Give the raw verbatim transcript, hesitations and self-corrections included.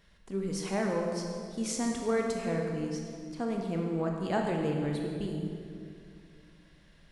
Through his heralds, he sent word to Heracles, telling him what the other labors would be.